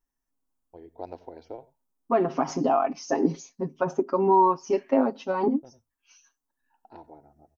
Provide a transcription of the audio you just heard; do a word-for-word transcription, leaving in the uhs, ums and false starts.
Uy, ¿cuándo fue eso? Bueno, fue hace ya varios años, fue hace como siete, ocho años. Ah, bueno, no.